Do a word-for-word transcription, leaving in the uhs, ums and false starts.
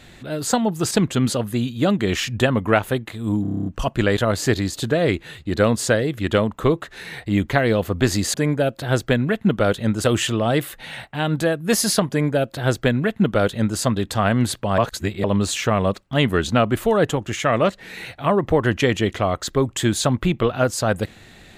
Uh, some of the symptoms of the youngish demographic who populate our cities today. You don't save, you don't cook, you carry off a busy thing that has been written about in the social life. And uh, this is something that has been written about in the Sunday Times by the columnist Charlotte Ivers. Now, before I talk to Charlotte, our reporter J J Clark spoke to some people outside the